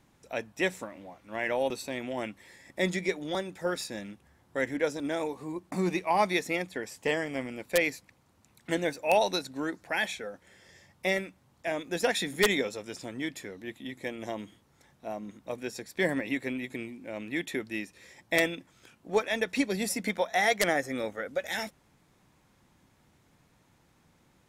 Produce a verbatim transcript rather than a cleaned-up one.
a different one, right? All the same one. And you get one person, right, who doesn't know who, who the obvious answer is, staring them in the face. And there's all this group pressure. And um, there's actually videos of this on YouTube. You, you can, um, um, of this experiment, you can, you can um, YouTube these. And what end up people, you see people agonizing over it. But after